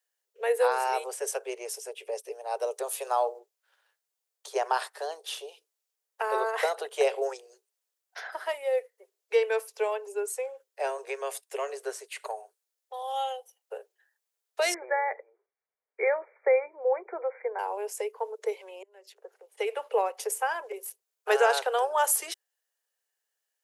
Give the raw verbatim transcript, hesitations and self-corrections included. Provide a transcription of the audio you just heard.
Mas eu Ah, vi. você saberia se você tivesse terminado. Ela tem um final que é marcante pelo Ah, tanto que é ruim. ai, é Game of Thrones, assim? É um Game of Thrones da sitcom. Nossa. Pois é, eu sei muito do final, eu sei como termina, tipo assim, sei do plot, sabe? Mas eu acho Ah, que eu não tá. assisti